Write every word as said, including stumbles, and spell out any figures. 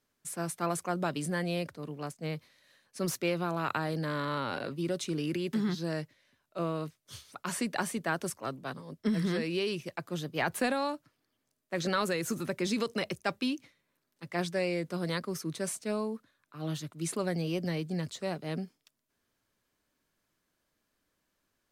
sa stala skladba Vyznanie, ktorú vlastne som spievala aj na výročí Líry, mm-hmm. takže uh, asi, asi táto skladba. No. Mm-hmm. Takže je ich akože viacero, takže naozaj sú to také životné etapy a každá je toho nejakou súčasťou, ale že vyslovene jedna jediná, čo ja viem.